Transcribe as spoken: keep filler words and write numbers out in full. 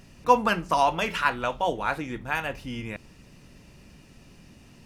ก็มันซ้อมไม่ทันแล้วเปล่าวะสี่สิบห้านาทีเนี่ย